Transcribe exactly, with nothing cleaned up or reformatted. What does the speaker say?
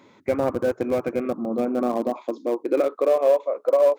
الجامعة بدأت اللي هو أتجنب موضوع إن أنا أقعد أحفظ بقى وكده، لأ القراءة واف القراءة